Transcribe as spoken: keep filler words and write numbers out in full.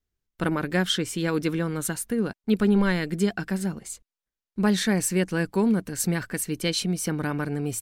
Проморгавшись, я удивленно застыла, не понимая, где оказалась. Большая светлая комната с мягко светящимися мраморными